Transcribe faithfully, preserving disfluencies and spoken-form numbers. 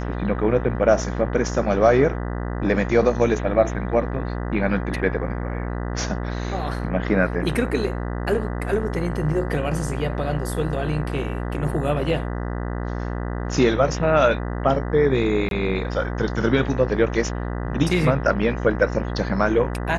sino que una temporada se fue a préstamo al Bayern, le metió dos goles al Barça en cuartos y ganó el triplete con el Bayern. O sea, oh. Imagínate. Y creo que le, algo, algo tenía entendido que el Barça seguía pagando sueldo a alguien que, que no jugaba ya. Sí, el Barça parte de... O sea, te, te termino el punto anterior, que es Griezmann, sí, sí. También fue el tercer fichaje malo. Ah,